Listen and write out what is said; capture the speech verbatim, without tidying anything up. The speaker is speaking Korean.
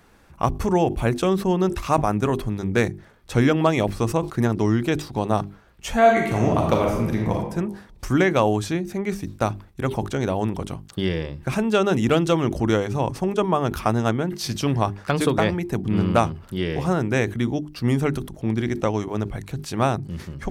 앞으로 발전소는 다 만들어 뒀는데 전력망이 없어서 그냥 놀게 두거나 최악의 경우 아까 말씀드린 것 같은 블랙아웃이 생길 수 있다. 이런 걱정이 나오는 거죠. 예. 한전은 이런 점을 고려해서 송전망을 가능하면 지중화, 땅 즉 땅 밑에 묻는다 음, 예. 하는데 그리고 주민 설득도 공들이겠다고 이번에 밝혔지만 음흠.